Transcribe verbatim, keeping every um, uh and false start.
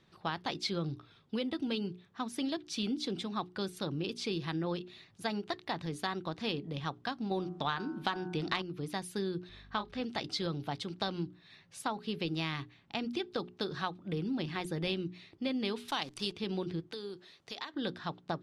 Khóa tại trường, Nguyễn Đức Minh, học sinh lớp chín trường Trung học cơ sở Mễ Trì, Hà Nội, dành tất cả thời gian có thể để học các môn toán, văn, tiếng Anh với gia sư, học thêm tại trường và trung tâm. Sau khi về nhà, em tiếp tục tự học đến mười hai giờ đêm, nên nếu phải thi thêm môn thứ tư thì áp lực học tập